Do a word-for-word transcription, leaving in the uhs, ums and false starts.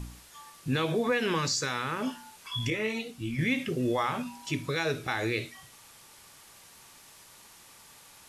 Dans le gouvernement, ça, il y a huit rois qui pral paraître.